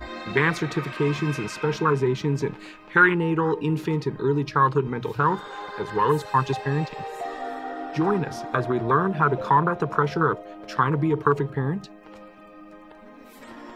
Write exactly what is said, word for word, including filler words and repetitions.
advanced certifications and specializations in perinatal, infant, and early childhood mental health, as well as conscious parenting. Join us as we learn how to combat the pressure of trying to be a perfect parent,